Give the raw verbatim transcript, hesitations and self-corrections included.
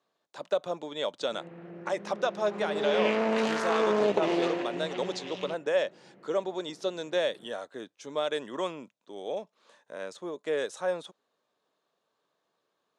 답답한 부분이 없잖아. 아니 답답한 게 아니라요. 감사하고 다음 만나는 게 너무 즐겁긴 한데 그런 부분이 있었는데 야, 그 주말엔 이런 또 소개 사연 소